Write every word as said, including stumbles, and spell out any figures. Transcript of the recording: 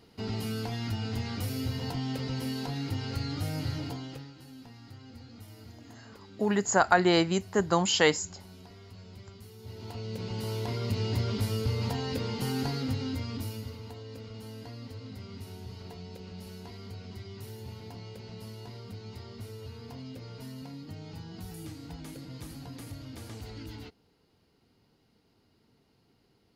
Улица Аллея Витте, дом шесть.